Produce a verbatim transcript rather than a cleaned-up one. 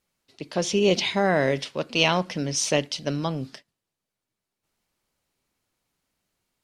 because he had heard what the alchemist said to the monk.